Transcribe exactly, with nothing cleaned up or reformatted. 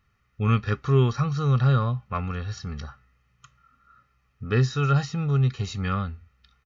오늘 백 퍼센트 상승을 하여 마무리를 했습니다. 매수를 하신 분이 계시면